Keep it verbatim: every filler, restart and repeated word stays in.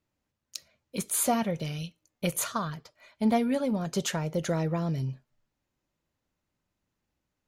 It's Saturday, it's hot, and I really want to try the dry ramen.